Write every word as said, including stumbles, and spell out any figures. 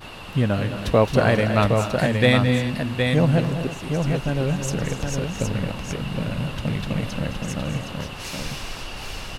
you know, twelve to eighteen months, and then and then he'll have he'll have an anniversary episode coming up in twenty twenty-three. So